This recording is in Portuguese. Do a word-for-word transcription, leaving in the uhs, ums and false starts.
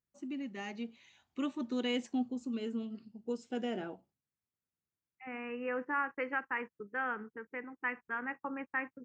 Possibilidade para o futuro é esse concurso mesmo, um concurso federal. É, e eu já você já está estudando? Se você não está estudando, é começar a estudar